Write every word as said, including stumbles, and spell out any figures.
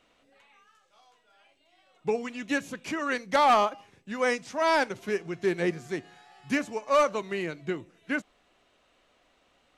But when you get secure in God, you ain't trying to fit within A to Z. This is what other men do. This